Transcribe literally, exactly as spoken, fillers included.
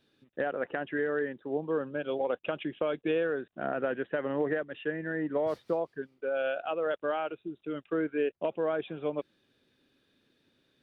out of the country area in Toowoomba and met a lot of country folk there as uh, they're just having a look at machinery, livestock and uh, other apparatuses to improve their operations on the